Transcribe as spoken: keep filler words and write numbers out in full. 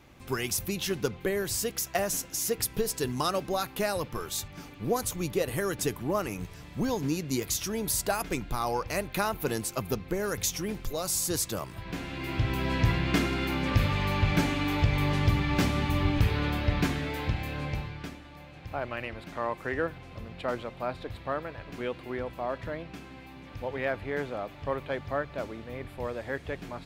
Brakes featured the Bear six S six-piston monoblock calipers. Once we get Heretic running, we'll need the extreme stopping power and confidence of the Bear Extreme Plus system. Hi, my name is Carl Krieger. I'm in charge of the plastics department and wheel-to-wheel powertrain. What we have here is a prototype part that we made for the Heretic Mustang